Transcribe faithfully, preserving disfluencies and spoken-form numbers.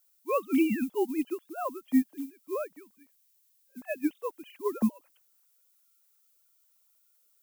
Rosalind told me just now that she's seen Nikolai guilty, and you're self-assured about it.